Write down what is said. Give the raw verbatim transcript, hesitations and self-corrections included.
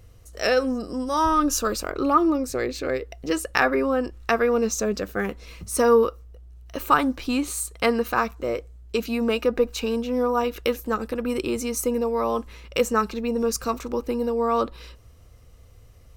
a long story short, long, long story short, just everyone, everyone is so different. So find peace in the fact that if you make a big change in your life, it's not going to be the easiest thing in the world. It's not going to be the most comfortable thing in the world.